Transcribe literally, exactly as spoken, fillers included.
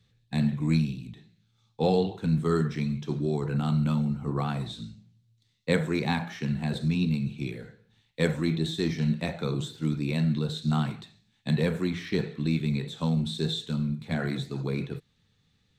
and greed, all converging toward an unknown horizon. Every action has meaning here, every decision echoes through the endless night, and every ship leaving its home system carries the weight of